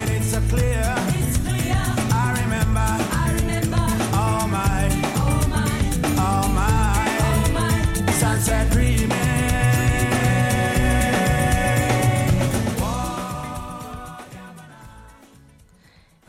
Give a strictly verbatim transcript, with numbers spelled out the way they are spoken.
It's a clear, it's clear. I remember, I remember. All my, all my, all my, all my sunset dreaming.